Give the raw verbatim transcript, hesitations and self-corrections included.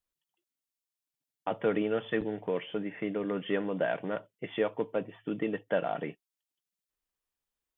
A Torino segue un corso di filologia moderna e si occupa di studi letterari.